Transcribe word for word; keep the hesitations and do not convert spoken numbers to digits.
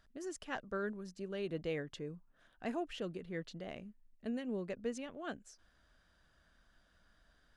Missus Catbird was delayed a day or two. I hope she'll get here today, and then we'll get busy at once."